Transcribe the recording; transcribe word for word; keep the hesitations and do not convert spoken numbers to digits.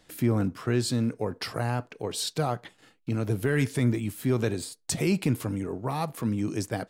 feel in prison or trapped or stuck, you know, the very thing that you feel that is taken from you or robbed from you is that